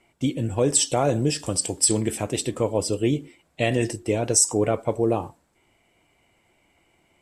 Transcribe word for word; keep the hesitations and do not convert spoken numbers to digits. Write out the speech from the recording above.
Die in Holz-Stahl-Mischkonstruktion gefertigte Karosserie ähnelte der des Škoda Popular.